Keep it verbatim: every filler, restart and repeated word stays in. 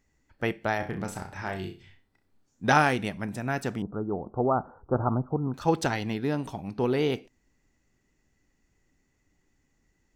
ไปแปลเป็นภาษาไทยได้เนี่ยมันจะน่าจะมีประโยชน์เพราะว่าจะทำให้คนเข้าใจในเรื่องของตัวเลข